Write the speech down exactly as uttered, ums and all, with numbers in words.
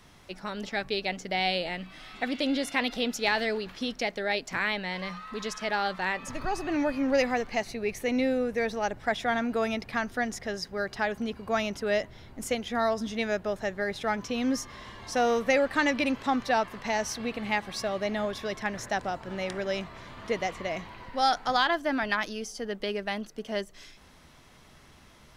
We climbed the trophy again today, and everything just kind of came together. We peaked at the right time, and we just hit all events. The girls have been working really hard the past few weeks. They knew there was a lot of pressure on them going into conference because we're tied with Nico going into it, and Saint Charles and Geneva both had very strong teams. So they were kind of getting pumped up the past week and a half or so. They know it's really time to step up, and they really did that today. Well, a lot of them are not used to the big events because